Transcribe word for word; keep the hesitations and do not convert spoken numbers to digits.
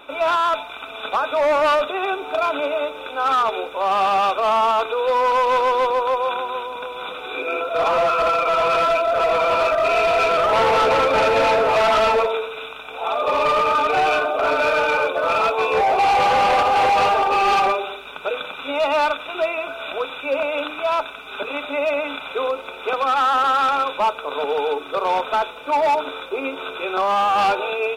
Я подобен кромечному огоду. Предсмертных мучениях трепещут тела, вокруг грохот шум и стеной.